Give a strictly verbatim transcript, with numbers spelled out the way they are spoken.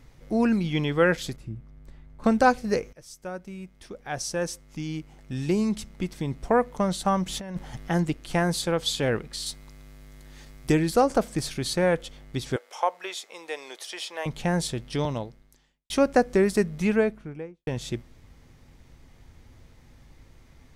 Ulm University conducted a study to assess the link between pork consumption and the cancer of cervix. The result of this research, which were published in the Nutrition and Cancer Journal, showed that there is a direct relationship